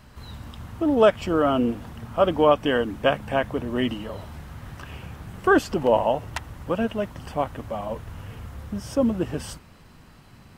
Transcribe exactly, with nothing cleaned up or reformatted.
A little lecture on how to go out there and backpack with a radio. First of all, what I'd like to talk about is some of the history.